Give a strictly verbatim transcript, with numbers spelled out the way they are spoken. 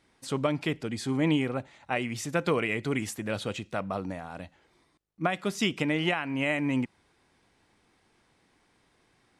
il suo banchetto di souvenir ai visitatori e ai turisti della sua città balneare. Ma è così che negli anni Henning